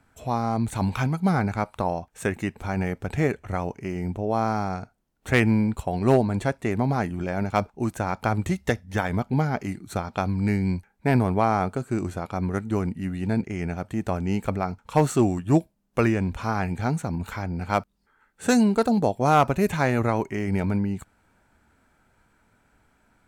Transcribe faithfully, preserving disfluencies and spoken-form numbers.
ความสำคัญมากๆนะครับต่อเศรษฐกิจภายในประเทศเราเองเพราะว่าเทรนด์ของโลกมันชัดเจนมากๆอยู่แล้วนะครับอุตสาหกรรมที่จะใหญ่มากๆอีกอุตสาหกรรมหนึ่งแน่นอนว่าก็คืออุตสาหกรรมรถยนต์ อี วี นั่นเองนะครับที่ตอนนี้กำลังเข้าสู่ยุคเปลี่ยนผ่านครั้งสำคัญนะครับซึ่งก็ต้องบอกว่าประเทศไทยเราเองเนี่ยมันมี